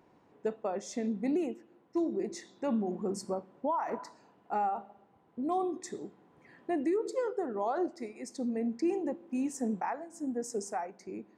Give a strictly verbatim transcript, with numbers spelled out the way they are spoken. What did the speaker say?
The Persian belief to which the Mughals were quite uh, known to. The duty of the royalty is to maintain the peace and balance in the society